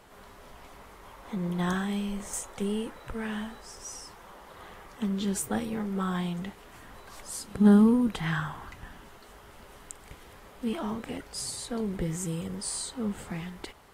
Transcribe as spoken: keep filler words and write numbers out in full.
and nice deep breaths, and just let your mind slow down. We all get so busy and so frantic.